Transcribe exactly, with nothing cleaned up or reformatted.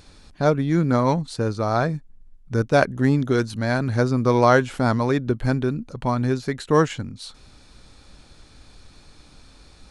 "How do you know," says I, "that that green goods man hasn't a large family dependent upon his extortions?"